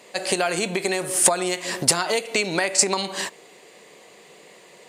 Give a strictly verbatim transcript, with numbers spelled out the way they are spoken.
खिलाड़ी ही बिकने वाली हैं, जहां एक टीम मैक्सिमम